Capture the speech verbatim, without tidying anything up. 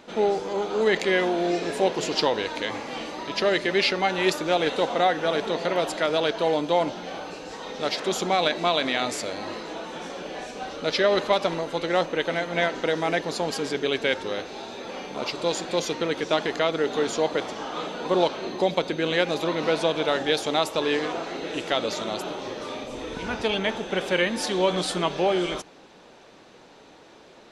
U, uvijek je u, u fokusu čovjek. I čovjek je više manje isti, da li je to Prag, da li je to Hrvatska, da li je to London. Znači, tu su male, male nijanse. Znači, ja uvijek hvatam fotografiju prema, ne, prema nekom svom senzibilitetu. Je. Znači, to su, to su otprilike takvi kadrovi koji su opet vrlo kompatibilni jedna s drugim, bez obzira gdje su nastali i kada su nastali. Imate li neku preferenciju u odnosu na boju ili